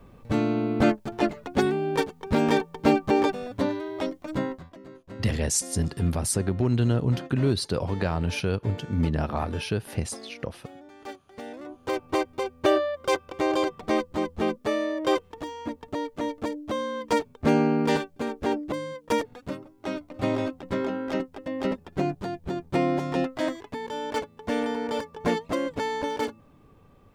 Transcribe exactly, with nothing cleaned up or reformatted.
Der Rest sind im Wasser gebundene und gelöste organische und mineralische Feststoffe.